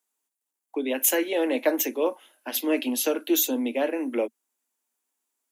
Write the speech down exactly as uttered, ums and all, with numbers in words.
Kudeatzaile honek antzeko asmoekin sortu zuen bigarren bloga.